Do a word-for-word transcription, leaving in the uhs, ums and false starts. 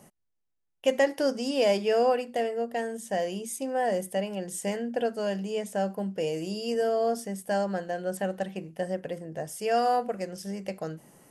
¿Qué tal tu día? Yo ahorita vengo cansadísima de estar en el centro todo el día, he estado con pedidos, he estado mandando a hacer tarjetitas de presentación, porque no sé si te conté.